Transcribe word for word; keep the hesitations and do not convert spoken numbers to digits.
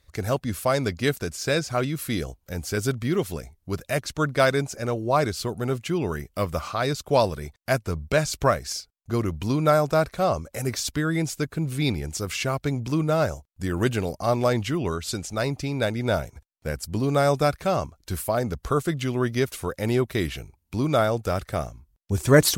can help you find the gift that says how you feel and says it beautifully, with expert guidance and a wide assortment of jewelry of the highest quality at the best price. Go to Blue Nile dot com and experience the convenience of shopping Blue Nile, the original online jeweler since nineteen ninety-nine. That's Blue Nile dot com to find the perfect jewelry gift for any occasion. Blue Nile dot com. With threats to